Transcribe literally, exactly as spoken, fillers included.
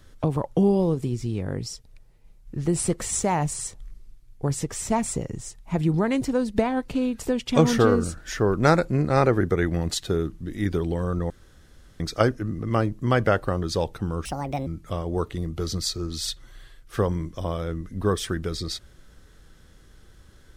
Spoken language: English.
over all of these years, the success or successes? Have you run into those barricades, those challenges? Oh, sure, sure. Not not everybody wants to either learn or things. I my my background is all commercial. I've been uh, working in businesses from uh, grocery business